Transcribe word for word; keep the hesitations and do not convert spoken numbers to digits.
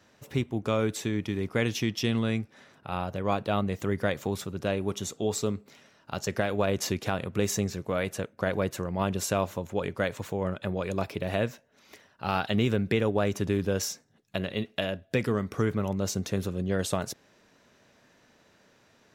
People go to do their gratitude journaling. Uh, they write down their three gratefuls for the day, which is awesome. Uh, it's a great way to count your blessings, a great, a great way to remind yourself of what you're grateful for and, and what you're lucky to have. Uh, an even better way to do this, and a, a bigger improvement on this in terms of the neuroscience